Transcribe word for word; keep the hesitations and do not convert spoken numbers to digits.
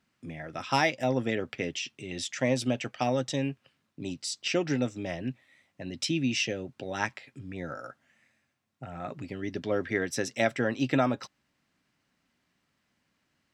Mare. The high elevator pitch is Transmetropolitan meets Children of Men and the T V show Black Mirror. Uh, we can read the blurb here. It says, after an economic